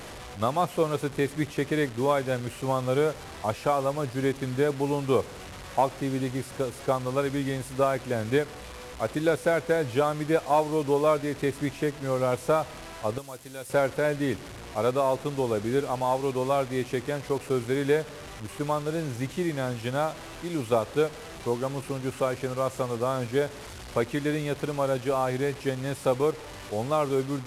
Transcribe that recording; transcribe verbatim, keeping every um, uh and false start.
Namaz sonrası tesbih çekerek dua eden Müslümanları aşağılama cüretinde bulundu. Halk T V'deki skandallara bir yenisi daha eklendi. Atilla Sertel camide avro dolar diye tesbih çekmiyorlarsa adım Atilla Sertel değil. Arada altın da olabilir ama avro dolar diye çeken çok sözleriyle Müslümanların zikir inancına dil uzattı. Programın sunucusu Ayşenur Aslan da daha önce fakirlerin yatırım aracı ahiret, cennet, sabır, onlar da öbür